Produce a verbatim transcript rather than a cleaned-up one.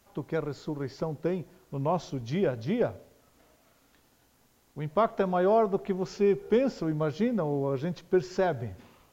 que a ressurreição tem no nosso dia a dia, o impacto é maior do que você pensa ou imagina ou a gente percebe.